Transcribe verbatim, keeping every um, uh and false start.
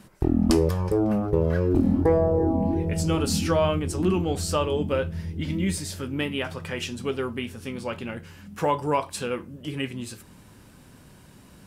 It's not as strong, it's a little more subtle, but you can use this for many applications, whether it be for things like, you know, prog rock to, you can even use it for